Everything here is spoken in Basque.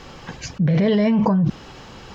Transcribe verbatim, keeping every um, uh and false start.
Bere lehen kontzertua